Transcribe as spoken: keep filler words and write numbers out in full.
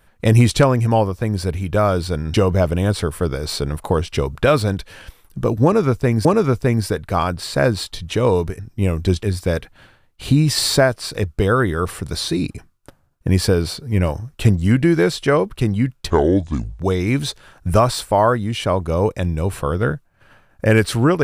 And he's telling him all the things that he does, and Job have an answer for this. And of course, Job doesn't. But one of the things, one of the things that God says to Job, you know, does, is that he sets a barrier for the sea. And he says, you know, can you do this, Job? Can you tell the waves, thus far you shall go and no further? And it's really